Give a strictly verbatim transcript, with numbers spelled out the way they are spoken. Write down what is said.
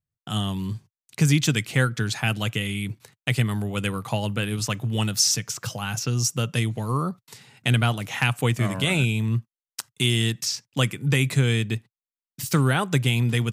um, because each of the characters had like a, I can't remember what they were called, but it was like one of six classes that they were. And about like halfway through All the right. game, it like they could, throughout the game, they would